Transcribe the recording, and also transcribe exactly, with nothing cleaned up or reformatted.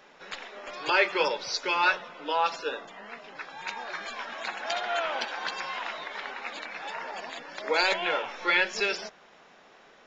Michael Scott Lawson. Wagner Francis